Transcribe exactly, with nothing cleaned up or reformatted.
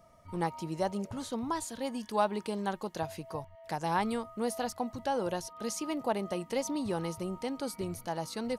Una actividad incluso más redituable que el narcotráfico. Cada año, nuestras computadoras reciben cuarenta y tres millones de intentos de instalación de